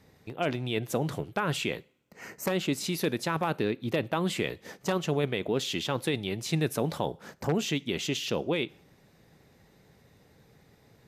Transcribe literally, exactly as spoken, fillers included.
二零二零年总统大选。三十七岁的加巴德一旦当选，将成为美国史上最年轻的总统，同时也是首位